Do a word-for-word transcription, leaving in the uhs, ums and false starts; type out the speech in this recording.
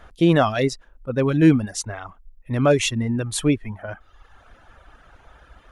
Keen eyes, but they were luminous now, an emotion in them sweeping her.